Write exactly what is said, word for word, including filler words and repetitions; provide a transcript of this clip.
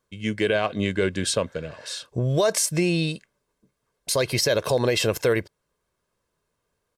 you get out and you go do something else. What's the, it's like you said, a culmination of thirty